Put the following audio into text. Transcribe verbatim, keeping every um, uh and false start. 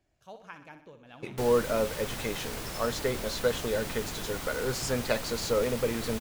เขาผ่านการตรวจมาแล้วไง Board of Education. Our state, especially our kids, deserve better. This is in Texas, so anybody who's in